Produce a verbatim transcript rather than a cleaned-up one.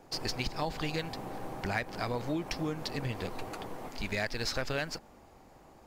Es ist nicht aufregend, bleibt aber wohltuend im Hintergrund. Die Werte des Referenz